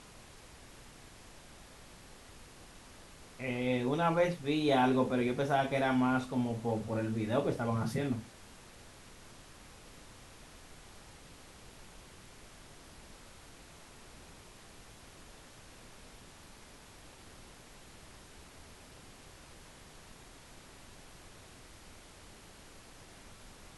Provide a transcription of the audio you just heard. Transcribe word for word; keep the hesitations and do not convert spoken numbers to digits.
Eh, una vez vi algo, pero yo pensaba que era más como por, por el video que estaban haciendo.